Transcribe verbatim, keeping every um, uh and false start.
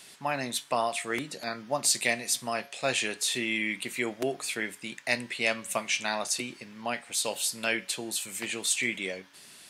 My name's Bart Reed, and once again it's my pleasure to give you a walkthrough of the N P M functionality in Microsoft's Node Tools for Visual Studio.